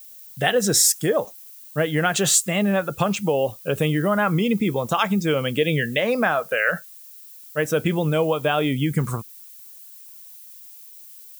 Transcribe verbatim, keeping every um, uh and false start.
that is a skill, right? You're not just standing at the punch bowl at a thing. You're going out meeting people and talking to them and getting your name out there, right? So that people know what value you can provide.